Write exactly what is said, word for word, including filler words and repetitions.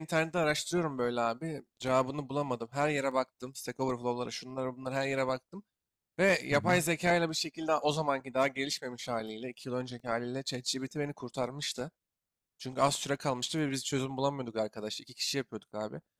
İnternette araştırıyorum böyle abi. Cevabını bulamadım. Her yere baktım. Stack Overflow'lara, şunlara, bunlara her yere baktım. Ve Hı hı. yapay zeka ile bir şekilde o zamanki daha gelişmemiş haliyle, iki yıl önceki haliyle ChatGPT beni kurtarmıştı. Çünkü az süre kalmıştı ve biz çözüm bulamıyorduk arkadaş. İki kişi yapıyorduk abi.